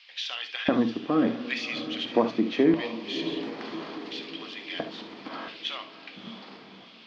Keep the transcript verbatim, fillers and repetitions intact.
Come into play. This is just plastic tube. Simple as it gets. So